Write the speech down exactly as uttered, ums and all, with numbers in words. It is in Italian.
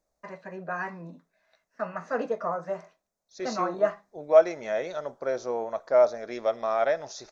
fare i bagni, insomma, solite cose. Sì, Che sì, u- noia. uguali i miei, hanno preso una casa in riva al mare, non si